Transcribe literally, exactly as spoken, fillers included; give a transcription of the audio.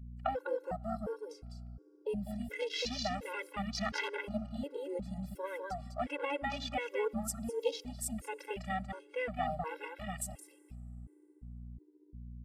In friedlichen nannte einen ehrwürdigen Freund und die beiden Richter wurden zu den wichtigsten Vertretern der Weimarer Klasse.